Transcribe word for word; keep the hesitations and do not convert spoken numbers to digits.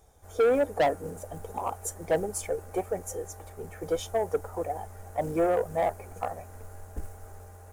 Period gardens and plots demonstrate differences between traditional Dakota and Euro-American farming.